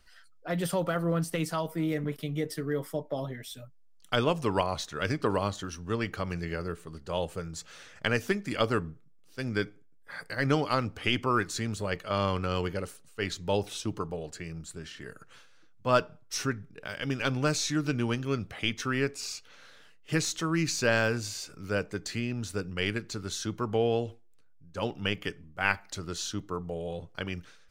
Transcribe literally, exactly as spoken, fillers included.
I just hope everyone stays healthy and we can get to real football here soon. I love the roster. I think the roster is really coming together for the Dolphins. And I think the other thing that I know on paper, it seems like, oh no, we got to face both Super Bowl teams this year. But I mean, unless you're the New England Patriots, history says that the teams that made it to the Super Bowl don't make it back to the Super Bowl. I mean,